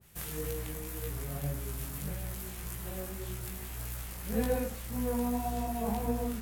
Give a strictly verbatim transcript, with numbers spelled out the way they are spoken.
It's